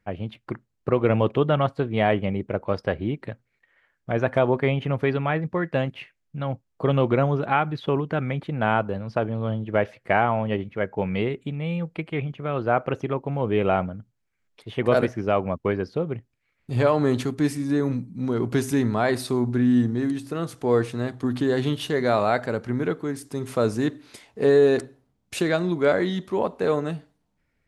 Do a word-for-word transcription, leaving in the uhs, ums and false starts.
A gente cr- programou toda a nossa viagem ali para Costa Rica, mas acabou que a gente não fez o mais importante. Não cronogramos absolutamente nada. Não sabemos onde a gente vai ficar, onde a gente vai comer e nem o que que a gente vai usar para se locomover lá, mano. Você chegou a Cara, pesquisar alguma coisa sobre? realmente eu pesquisei um, um- eu pesquisei mais sobre meio de transporte, né? Porque a gente chegar lá, cara, a primeira coisa que tem que fazer é chegar no lugar e ir pro hotel, né?